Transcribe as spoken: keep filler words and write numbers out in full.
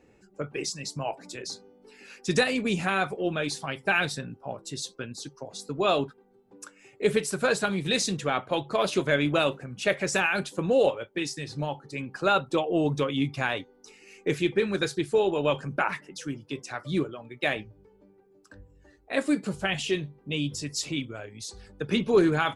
for business marketers. Today, we have almost five thousand participants across the world. If it's the first time you've listened to our podcast, you're very welcome. Check us out for more at business marketing club dot org dot U K. If you've been with us before, well, welcome back. It's really good to have you along again. Every profession needs its heroes, the people who have